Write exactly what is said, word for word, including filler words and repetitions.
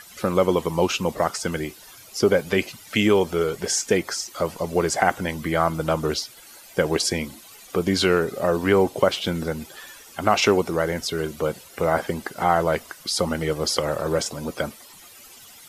different level of emotional proximity so that they feel the, the stakes of, of what is happening beyond the numbers that we're seeing. But these are, are real questions, and I'm not sure what the right answer is, but, but I think I, like so many of us, are, are wrestling with them.